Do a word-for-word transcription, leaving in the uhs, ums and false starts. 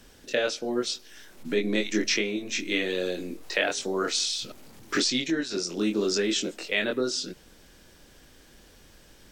task force. Big major change in task force procedures is the legalization of cannabis